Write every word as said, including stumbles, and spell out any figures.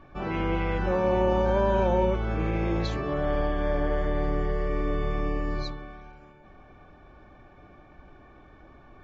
in all his ways.